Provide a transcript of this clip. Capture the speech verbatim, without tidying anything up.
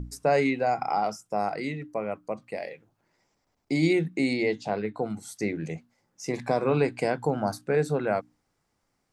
ir a, hasta ir y pagar parqueadero, ir y echarle combustible. Si el carro le queda con más peso, le va